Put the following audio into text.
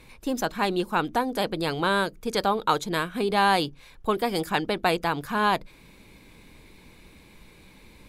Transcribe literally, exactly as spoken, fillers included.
ทีมสาวไทยมีความตั้งใจเป็นอย่างมากที่จะต้องเอาชนะให้ได้ผลการแข่งขันเป็นไปตามคาด